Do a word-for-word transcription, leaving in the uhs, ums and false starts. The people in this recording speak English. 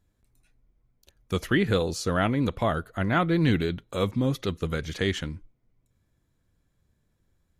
The three hills surrounding the park are now denuded of most of the vegetation.